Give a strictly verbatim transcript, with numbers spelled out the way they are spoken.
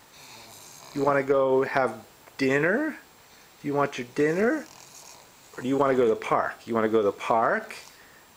You want to go have dinner? Do you want your dinner? Or do you want to go to the park? You want to go to the park?